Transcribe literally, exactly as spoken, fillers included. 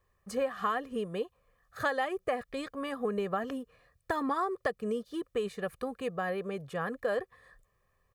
مجھے حال ہی میں خلائی تحقیق میں ہونے والی تمام تکنیکی پیش رفتوں کے بارے میں جان کر